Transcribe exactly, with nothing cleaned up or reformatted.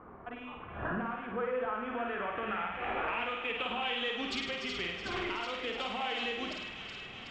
নারী হয়ে রানী বলে রটনা, আরো তেতো হয় লেবু চিপে চিপে, আরো তেতো হয় লেবু